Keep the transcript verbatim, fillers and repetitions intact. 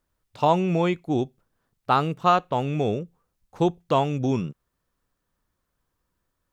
থং মৈ কুপ তাংফা তংমৌ খুপ তং বোন